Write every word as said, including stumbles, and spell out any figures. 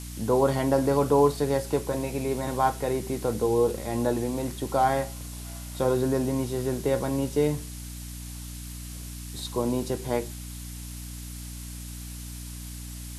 Door handle देखो, door से escape करने के लिए मैंने बात करी थी, तो डोर हैंडल भी मिल चुका है। चलो जल्दी जल्दी नीचे चलते हैं अपन, नीचे इसको नीचे फेंक